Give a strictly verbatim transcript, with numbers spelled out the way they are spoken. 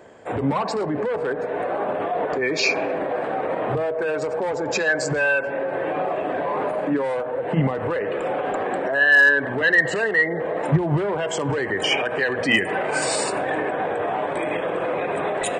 The marks will be perfect-ish, but there's of course a chance that your key might break. And when in training, you will have some breakage, I guarantee it.